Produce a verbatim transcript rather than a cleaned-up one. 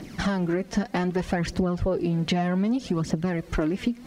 Hungary and the first World War in Germany. He was a very prolific